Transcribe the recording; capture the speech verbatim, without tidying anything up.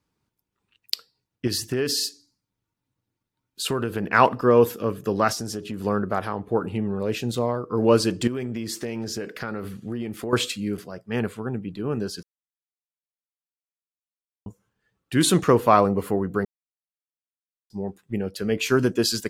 Is this sort of an outgrowth of the lessons that you've learned about how important human relations are? Or was it doing these things that kind of reinforced to you of like, man, if we're going to be doing this, it's... do some profiling before we bring more, you know, to make sure that this is the